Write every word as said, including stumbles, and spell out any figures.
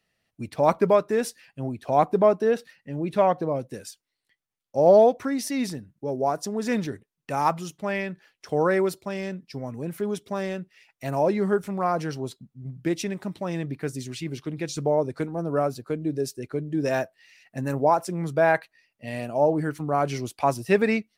We talked about this, and we talked about this, and we talked about this. All preseason, while Watson was injured, Dobbs was playing, Torrey was playing, Juwan Winfrey was playing, and all you heard from Rodgers was bitching and complaining because these receivers couldn't catch the ball, they couldn't run the routes, they couldn't do this, they couldn't do that. And then Watson comes back, and all we heard from Rodgers was positivity,